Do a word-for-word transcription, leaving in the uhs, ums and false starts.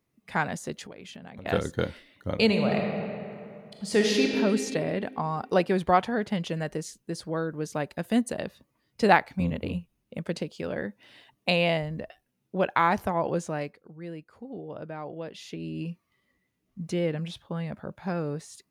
kind of situation, I guess. Okay, okay. Got it. Anyway, so she posted on, like, it was brought to her attention that this this word was like offensive to that community mm-hmm. in particular. And what I thought was like really cool about what she did, I'm just pulling up her post,